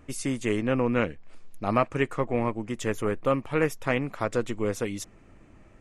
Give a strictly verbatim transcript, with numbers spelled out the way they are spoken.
씨제이는 오늘 남아프리카 공화국이 제소했던 팔레스타인 가자지구에서 이